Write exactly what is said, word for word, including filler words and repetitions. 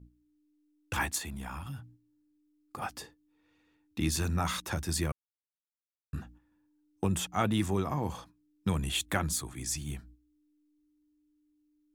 Dreizehn Jahre? Gott, diese Nacht hatte sie und Adi wohl auch, nur nicht ganz so wie sie.